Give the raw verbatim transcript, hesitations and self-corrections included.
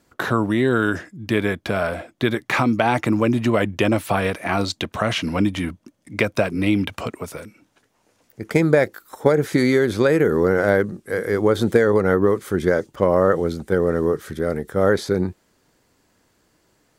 career did it uh, did it come back, and when did you identify it as depression? When did you get that name to put with it? It came back quite a few years later. When I, it wasn't there when I wrote for Jack Paar. It wasn't there when I wrote for Johnny Carson.